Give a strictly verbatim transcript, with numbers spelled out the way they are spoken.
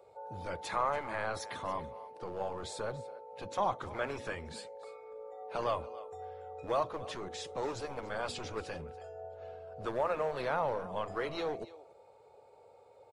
The time has come, the walrus said, to talk of many things. Hello. Welcome to Exposing the Masters Within, the one and only hour on radio.